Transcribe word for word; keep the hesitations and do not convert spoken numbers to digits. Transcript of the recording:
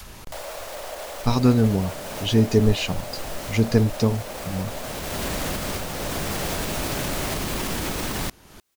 Pardonne-moi, j'ai été méchante, je t'aime tant, moi.